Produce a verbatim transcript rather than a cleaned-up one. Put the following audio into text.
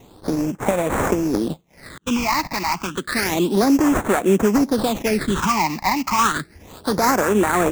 Tennessee. In the aftermath of the crime, Lundy threatened to repossess Lacey's home and car. Her daughter, now